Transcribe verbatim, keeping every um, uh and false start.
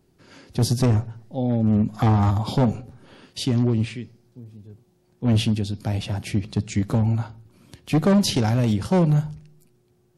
就是这样。Om 啊 Hum， 先问讯，问讯就问讯就是拜下去，就鞠躬了。鞠躬起来了以后呢，